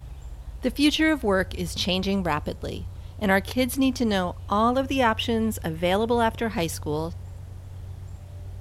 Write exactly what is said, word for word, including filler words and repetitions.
The future of work is changing rapidly, and our kids need to know all of the options available after high school